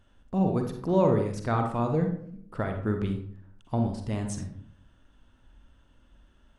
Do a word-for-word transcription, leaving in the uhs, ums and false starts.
"Oh, it's glorious, godfather!" cried Ruby, almost dancing.